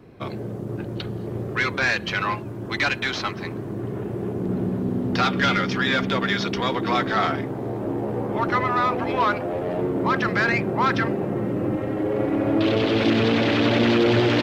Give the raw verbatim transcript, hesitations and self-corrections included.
Oh. Real bad, General. We gotta do something. Top Gunner, three F Ws at twelve o'clock high. More coming around from one. Watch him, Betty. Watch him.